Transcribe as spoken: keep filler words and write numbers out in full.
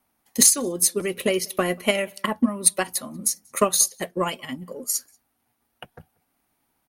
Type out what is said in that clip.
The swords were replaced by a pair of admiral's batons crossed at right angles.